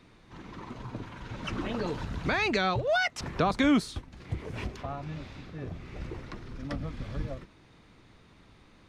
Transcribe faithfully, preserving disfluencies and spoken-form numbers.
Mango. Mango? What? Das Goose. Five minutes to fish. Then my hook will hurry up.